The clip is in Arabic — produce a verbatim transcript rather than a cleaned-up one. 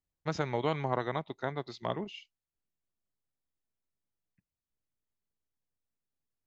مثلا موضوع المهرجانات والكلام ده ما بتسمعلوش؟